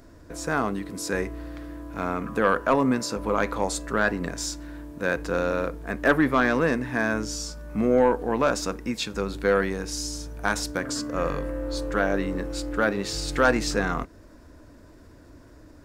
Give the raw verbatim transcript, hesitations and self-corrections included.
sound, you can say um, there are elements of what I call stratiness, that uh, and every violin has more or less of each of those various aspects of strati, strati, strati sound.